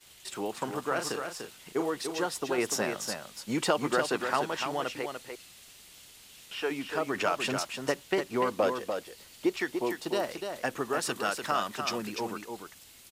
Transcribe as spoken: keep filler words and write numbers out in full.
Tool from Progressive. Progressive. It works, it works just the way, just it, the way it sounds. You tell Progressive, you tell Progressive how much how you want to pay. pay. Show you Show coverage, you coverage options, options that fit, that your, fit budget. your budget. Get your Get quote, your quote today, today at progressive dot com to join the over.